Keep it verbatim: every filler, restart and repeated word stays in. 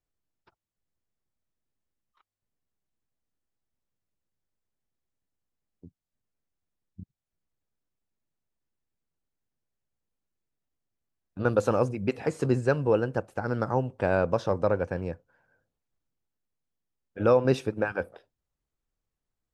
تمام، بس انا قصدي بتحس بالذنب ولا انت بتتعامل معاهم كبشر درجة تانية؟ اللي هو مش في دماغك.